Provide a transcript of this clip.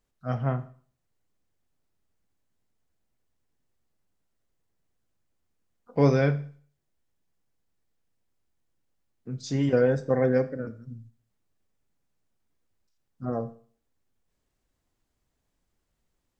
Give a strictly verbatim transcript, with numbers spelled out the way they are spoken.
Ajá. Joder. Sí, ya ves, todo rayado, pero... Ah,